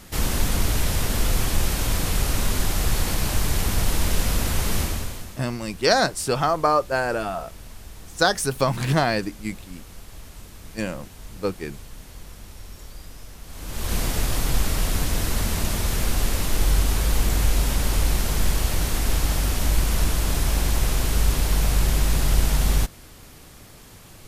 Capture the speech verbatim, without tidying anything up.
And I'm like, yeah, so how about that uh, saxophone guy that you keep, you know, booking?